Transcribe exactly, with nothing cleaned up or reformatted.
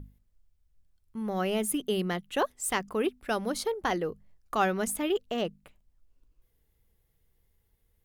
মই আজি এইমাত্ৰ চাকৰিত প্ৰমোশ্যন পালোঁ। কৰ্মচাৰী এক